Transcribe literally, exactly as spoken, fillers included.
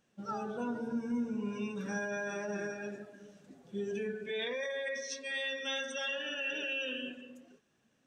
अलम है फिर पेश नजर